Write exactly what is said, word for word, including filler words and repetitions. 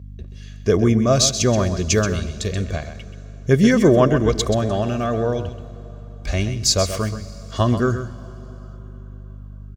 that we must join the journey to impact. Have you ever wondered what's going on in our world? Pain, suffering, hunger.